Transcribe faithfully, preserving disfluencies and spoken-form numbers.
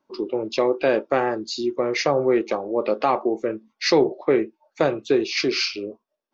主动交代办案机关尚未掌握的大部分受贿犯罪事实。